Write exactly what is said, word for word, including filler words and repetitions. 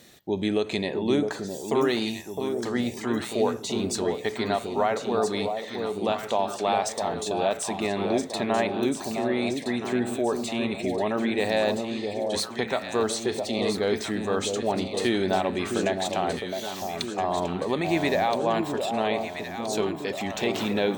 We'll be looking at Luke three, three through fourteen. So we're picking up right where we left off last time. So that's again Luke tonight, Luke three, three through fourteen. If you want to read ahead, just pick up verse fifteen and go through verse twenty-two, and that'll be for next time. Um, but let me give you the outline for tonight. So if you're taking notes,